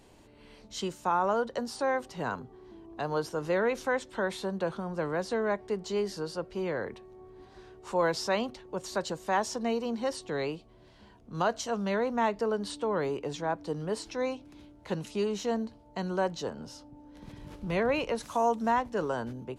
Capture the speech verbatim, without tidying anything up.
She followed and served him, and was the very first person to whom the resurrected Jesus appeared. For a saint with such a fascinating history, much of Mary Magdalene's story is wrapped in mystery, confusion, and legends. Mary is called Magdalene